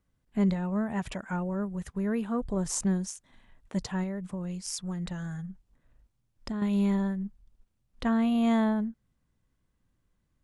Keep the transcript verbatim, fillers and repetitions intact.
And hour after hour, with weary hopelessness, the tired voice went on. Diane, Diane.